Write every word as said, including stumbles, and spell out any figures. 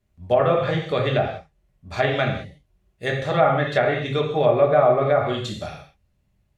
ବଡ଼ ଭାଇ କହିଲା, ଭାଇମାନେ, ଏଥର ଆମେ ଚାରି ଦିଗକୁ ଅଲଗା ଅଲଗା ହୋଇଯିବା।